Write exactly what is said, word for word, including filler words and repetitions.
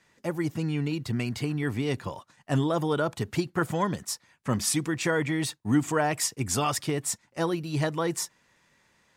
Everything you need to maintain your vehicle and level it up to peak performance, from superchargers, roof racks, exhaust kits, L E D headlights.